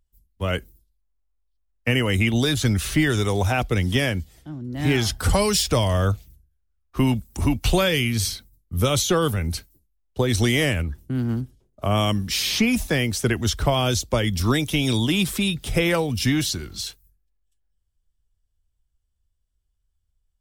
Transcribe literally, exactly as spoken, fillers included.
But anyway, he lives in fear that it'll happen again. Oh, no. His co-star, who who plays the servant, plays Leanne, mm-hmm. um, she thinks that it was caused by drinking leafy kale juices.